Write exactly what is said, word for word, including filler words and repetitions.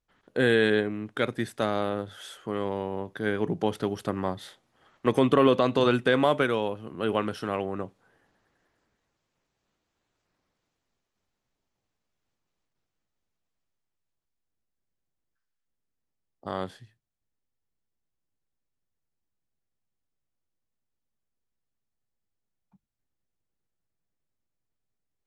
Em, ¿qué artistas o qué grupos te gustan más? No controlo tanto del tema, pero igual me suena alguno. Ah, sí.